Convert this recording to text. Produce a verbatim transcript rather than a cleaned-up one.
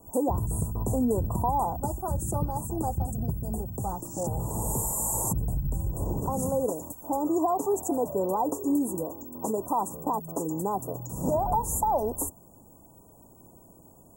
chaos in your car. My car is so messy, my friends have nicknamed it Black Hole. And later, handy helpers to make your life easier, and they cost practically nothing. There are sites